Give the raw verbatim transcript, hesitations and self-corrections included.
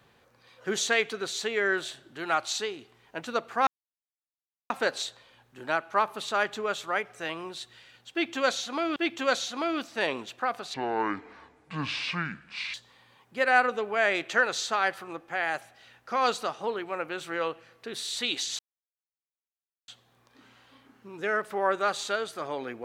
who say to the seers, do not see, and to the prophets, do not prophesy to us right things, speak to us smooth, speak to us smooth things, prophesy deceits. Get out of the way, turn aside from the path, cause the Holy One of Israel to cease. Therefore, thus says the Holy One,